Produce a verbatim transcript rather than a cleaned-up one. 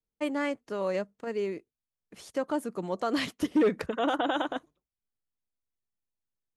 いないと、やっぱり、一家族持たないっていうか